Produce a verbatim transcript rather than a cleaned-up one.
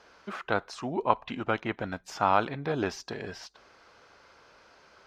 Prüft dazu, ob die übergebene Zahl in der Liste ist.